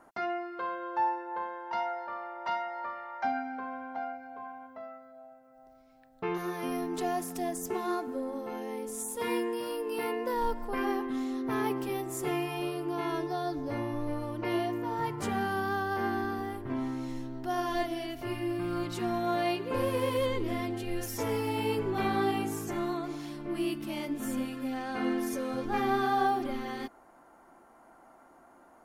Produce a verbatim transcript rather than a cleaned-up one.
Just a small voice singing in the choir. I can sing all alone if I try, but if you join in and you sing my song, we can sing out so loud and